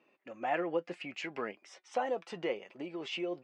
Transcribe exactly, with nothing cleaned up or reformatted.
no matter what the future brings. Sign up today at LegalShield.